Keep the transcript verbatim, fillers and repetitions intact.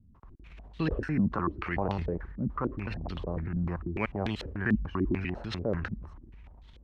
Please interpret the practice of the when he finished reading this